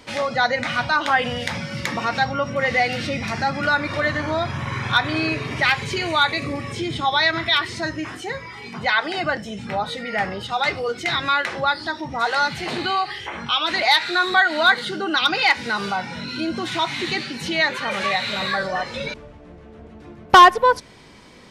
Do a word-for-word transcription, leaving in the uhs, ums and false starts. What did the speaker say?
যাদের ভাতা হয়নি, ভাতাগুলো করে দেয়নি, সেই ভাতাগুলো আমি করে দেব। আমি যাচ্ছি, ওয়ার্ডে ঘুরছি, সবাই আমাকে আশ্বাস দিচ্ছে যে আমি এবার জিতবো, অসুবিধা নেই। সবাই বলছে আমার ওয়ার্ডটা খুব ভালো আছে। শুধু আমাদের এক নাম্বার ওয়ার্ড, শুধু নামেই এক নাম্বার, কিন্তু সব থেকে পিছিয়ে আছে আমাদের এক নাম্বার ওয়ার্ড। পাঁচ বছর